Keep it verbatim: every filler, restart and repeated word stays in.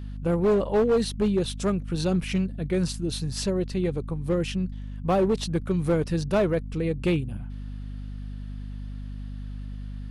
There will always be a strong presumption against the sincerity of a conversion by which the convert is directly a gainer.